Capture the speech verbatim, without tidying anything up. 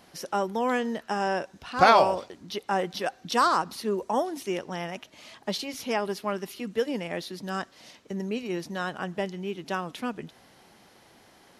Uh, Lauren uh, Powell, Powell. J- uh, J- Jobs, who owns The Atlantic, uh, she's hailed as one of the few billionaires who's not in the media, who's not on bended knee to Donald Trump. And